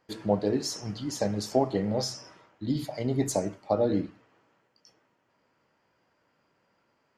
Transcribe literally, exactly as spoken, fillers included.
Modells und die seines Vorgängers lief einige Zeit parallel.